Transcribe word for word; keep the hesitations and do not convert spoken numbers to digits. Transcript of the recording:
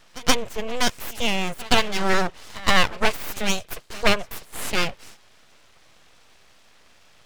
into next year's annual uh, West Street Plant Show.